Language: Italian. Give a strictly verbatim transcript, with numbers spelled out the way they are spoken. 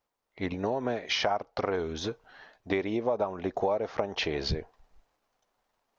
Il nome "chartreuse" deriva da un liquore francese.